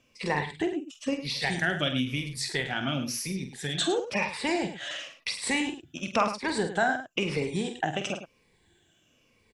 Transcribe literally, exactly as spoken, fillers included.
particularités, tu sais. Chacun va les vivre différemment aussi, tu sais. Tout à fait. Puis, tu sais, ils passent plus de temps éveillés avec leur